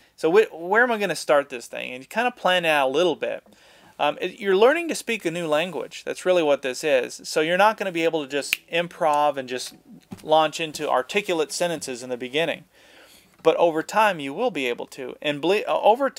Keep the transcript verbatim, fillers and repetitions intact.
So wh where am I going to start this thing? And you kind of plan it out a little bit. Um, it, you're learning to speak a new language. That's really what this is. So you're not going to be able to just improv and just launch into articulate sentences in the beginning. But over time, you will be able to. And over